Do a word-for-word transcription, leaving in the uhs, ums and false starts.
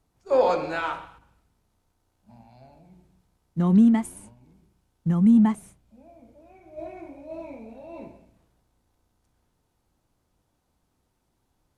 そうな。飲みます。飲みます。